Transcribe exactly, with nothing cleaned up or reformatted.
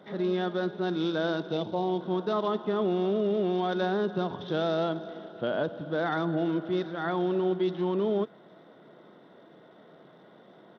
يبسا لا تخاف دركا ولا تخشى فأتبعهم فرعون بجنود